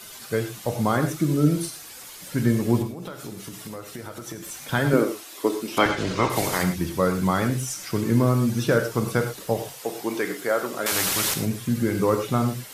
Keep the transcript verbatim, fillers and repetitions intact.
recht auf Mainz gemünzt. Für den Rosenmontagsumzug zum Beispiel hat es jetzt keine kostensteigende Wirkung eigentlich, weil Mainz schon immer ein Sicherheitskonzept auch aufgrund der Gefährdung einer der größten Umzüge in Deutschland